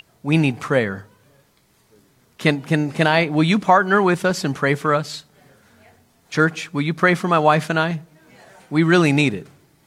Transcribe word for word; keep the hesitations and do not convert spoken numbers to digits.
We need prayer. Can, can, can I, will you partner with us and pray for us? Church, will you pray for my wife and I? We really need it.